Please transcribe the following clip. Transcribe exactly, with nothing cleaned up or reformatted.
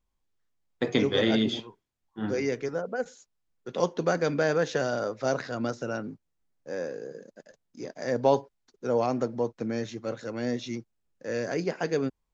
تاكل شوف الاكل بعيش. مم. ملوخيه كده بس. بتحط بقى جنبها يا باشا فرخه مثلا، آه، يا- بط، لو عندك بط ماشي، فرخه ماشي، آه، اي حاجه